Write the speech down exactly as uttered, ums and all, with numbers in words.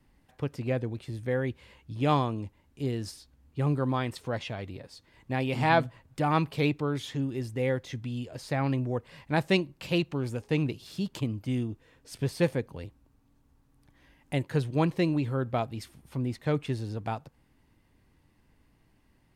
put together, which is very young, is younger minds, fresh ideas. Now you have mm-hmm. Dom Capers, who is there to be a sounding board. And I think Capers, the thing that he can do specifically, and because one thing we heard about these from these coaches is about the